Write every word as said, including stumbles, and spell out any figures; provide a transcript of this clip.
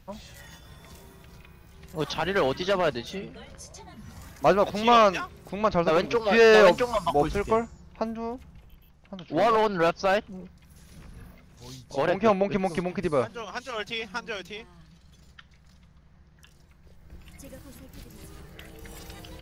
어? 어 자리를 어디 잡아야 되지? 마지막 궁만 궁만 잘 잡아. 왼쪽만 뒤에 왼쪽만 뭐 없을걸? 한주? 한주 One on left side? 몽키 몽키 몽키 몽키 디바. 한주 한주 얼티 한주 얼티.